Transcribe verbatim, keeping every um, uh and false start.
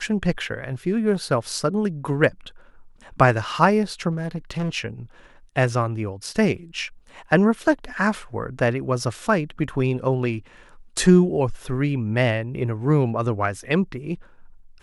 motion picture and feel yourself suddenly gripped by the highest dramatic tension as on the old stage, and reflect afterward that it was a fight between only two or three men in a room otherwise empty,